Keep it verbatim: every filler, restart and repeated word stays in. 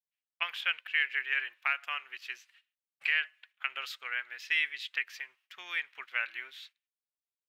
function created here in Python, which is get underscore M A C, which takes in two input values.